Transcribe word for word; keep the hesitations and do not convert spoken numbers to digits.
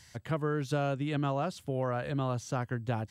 uh, covers uh, the M L S for uh, M L S soccer dot